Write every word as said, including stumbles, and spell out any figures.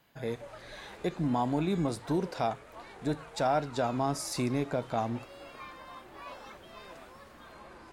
ہے۔ ایک معمولی مزدور تھا جو چار جامہ سینے کا کام